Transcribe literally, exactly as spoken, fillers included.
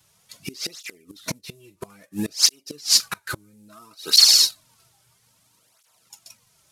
His history was continued by Nicetas Acarnanius.